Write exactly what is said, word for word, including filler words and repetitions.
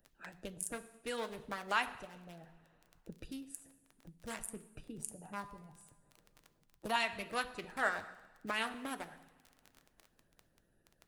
I've been so filled with my life down there, the peace, the blessed peace and happiness, that I have neglected her, my own mother.